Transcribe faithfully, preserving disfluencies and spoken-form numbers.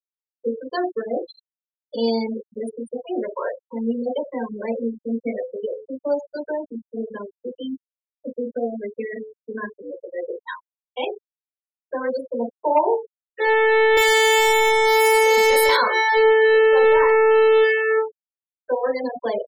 This is our bridge, and this is the fingerboard. And we made it from light and tinted affiliate people silver instead of sticky. If we put over here, you're not going to get the bridge now. Okay? So we're just going to pull. Make a sound. Like that. So we're going to play